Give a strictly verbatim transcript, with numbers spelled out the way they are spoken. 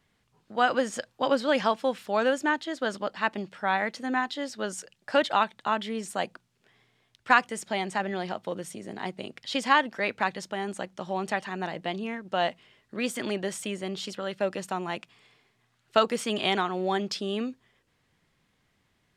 What was what was really helpful for those matches was what happened prior to the matches was Coach Audrey's like practice plans have been really helpful this season, I think. She's had great practice plans like the whole entire time that I've been here, but recently this season she's really focused on like focusing in on one team